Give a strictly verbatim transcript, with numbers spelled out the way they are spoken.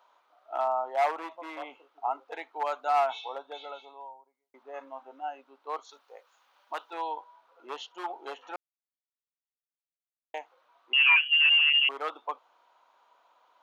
ಯಾವ ರೀತಿ ಆಂತರಿಕವಾದ ಒಳಜಗಳಗಳು ಅವರಿಗೆ ಇದೆ ಅನ್ನೋದನ್ನ ಇದು ತೋರಿಸುತ್ತೆ. ಮತ್ತು ಎಷ್ಟು ಎಷ್ಟು ವಿರೋಧ ಪಕ್ಷ